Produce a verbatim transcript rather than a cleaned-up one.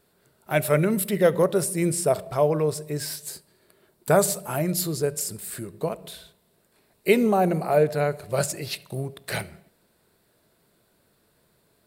Ein vernünftiger Gottesdienst, sagt Paulus, ist, das einzusetzen für Gott in meinem Alltag, was ich gut kann.